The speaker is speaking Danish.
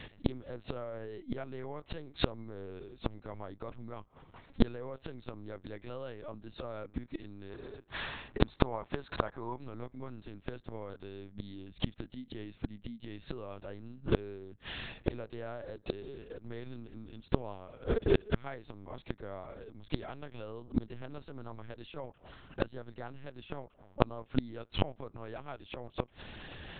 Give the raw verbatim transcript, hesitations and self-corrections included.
Jamen altså, jeg laver ting, som, øh, som gør mig i godt humør. Jeg laver ting, som jeg bliver glad af, om det så er at bygge en, øh, en stor fisk, der kan åbne og lukke munden til en fest, hvor at, øh, vi skifter D J's, fordi D J's sidder derinde. Øh, eller det er at, øh, at male en, en, en stor øh, hej, som også kan gøre øh, måske andre glade. Men det handler simpelthen om at have det sjovt. Altså, jeg vil gerne have det sjovt, og når, fordi jeg tror på, at når jeg har det sjovt, så